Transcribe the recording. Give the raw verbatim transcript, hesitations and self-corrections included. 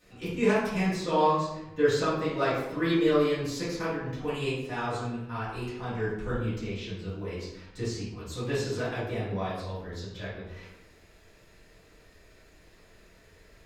If you have ten songs, there's something like three million six hundred twenty-eight thousand eight hundred permutations of ways to sequence. So this is, again, why it's all very subjective.